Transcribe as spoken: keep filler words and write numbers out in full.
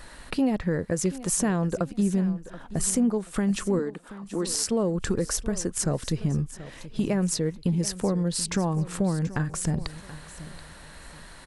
looking at her as if the sound of even a single French word were slow to express itself to him. He answered in his former strong foreign accent,